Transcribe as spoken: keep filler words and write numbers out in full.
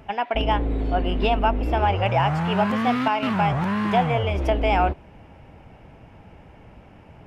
करना पड़ेगा और गेम वापस हमारी गाड़ी आ चुकी है, वापस हम पार्किंग पर जल्द जल्दी चलते हैं और